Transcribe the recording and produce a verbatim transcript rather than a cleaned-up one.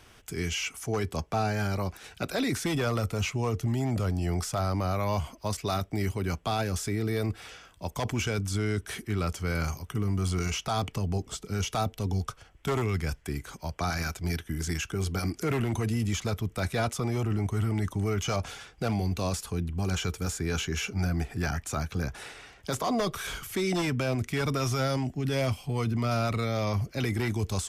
és folyt a pályára. Hát elég szégyenletes volt mindannyiunk számára azt látni, hogy a pálya szélén a kapusedzők, illetve a különböző stábtagok, stábtagok törölgették a pályát mérkőzés közben. Örülünk, hogy így is le tudták játszani, örülünk, hogy Römniku Völcsa nem mondta azt, hogy balesetveszélyes és nem játsszák le. Ezt annak fényében kérdezem, ugye, hogy már elég régóta szó